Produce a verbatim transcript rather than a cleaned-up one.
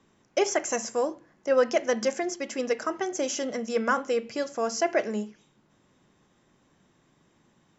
If successful, they will get the difference between the compensation and the amount they appealed for separately.